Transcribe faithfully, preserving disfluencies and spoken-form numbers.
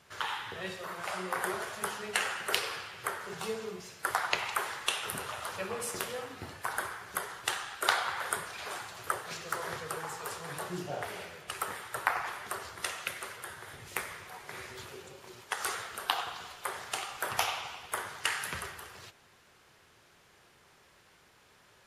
Знаешь, вот на самом деле пришли поделюсь. Я был с тем, что уже был с вами.